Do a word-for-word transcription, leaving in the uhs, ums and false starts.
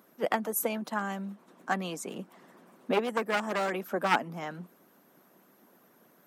at the same time, uneasy. Maybe the girl had already forgotten him.